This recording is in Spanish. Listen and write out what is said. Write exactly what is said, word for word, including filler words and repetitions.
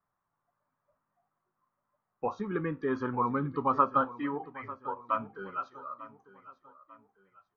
Posiblemente es el monumento más atractivo e importante de la ciudad.